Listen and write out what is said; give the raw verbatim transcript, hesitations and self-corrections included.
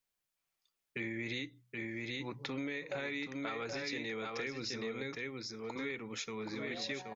Ibi biri butume hari abazikeneye batari buzibone kubera ubushobozi buke